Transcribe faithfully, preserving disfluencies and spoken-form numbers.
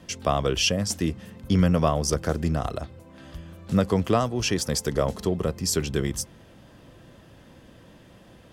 Pavel šesti imenoval za kardinala. Na konklavu šestnajstega oktobra tisoč devetsto